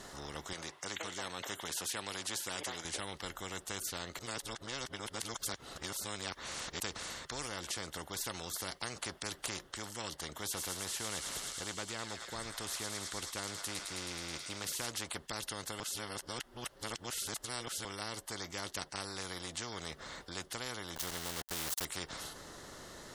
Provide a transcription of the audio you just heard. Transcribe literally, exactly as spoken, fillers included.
uno, quindi ricordiamo anche questo, siamo registrati, lo diciamo per correttezza anche e porre al centro questa mostra anche perché più volte in questa trasmissione ribadiamo quanto siano importanti i, i messaggi che partono attraverso l'arte legata alle religioni, le tre religioni monoteiste che